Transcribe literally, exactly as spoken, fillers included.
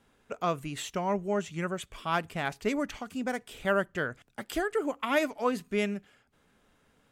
Of the Star Wars Universe podcast. Today we're talking about a character, a character who I have always been